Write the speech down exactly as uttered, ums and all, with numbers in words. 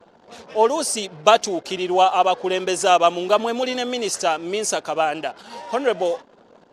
oluusi batuukirirwa abakulembeze abamu nga mwe muli ne Minisita Minsa Kabanda. Honorable